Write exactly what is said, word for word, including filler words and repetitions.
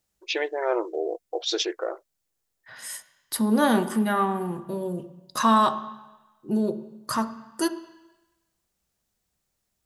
취미생활은 뭐 없으실까요? 저는 그냥, 어, 가, 뭐, 가끔?